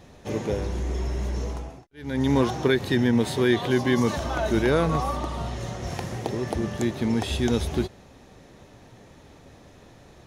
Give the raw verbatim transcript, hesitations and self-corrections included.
другая. Марина не может пройти мимо своих любимых дурианов. Вот, вот видите, мужчина студент.